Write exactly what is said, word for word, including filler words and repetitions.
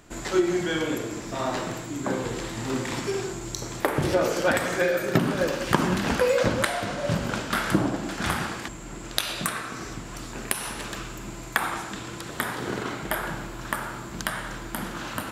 어, 이 배우네. 아, 이 배우. 이거 스트라이크.